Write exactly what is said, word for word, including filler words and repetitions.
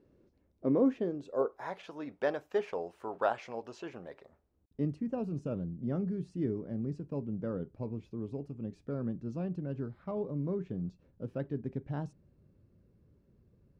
Emotions are actually beneficial for rational decision-making. In two thousand seven, Youngoo Siu and Lisa Feldman Barrett published the results of an experiment designed to measure how emotions affected the capacity